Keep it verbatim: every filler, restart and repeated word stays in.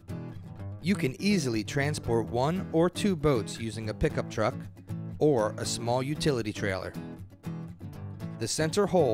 You can easily transport one or two boats using a pickup truck or a small utility trailer. The center hole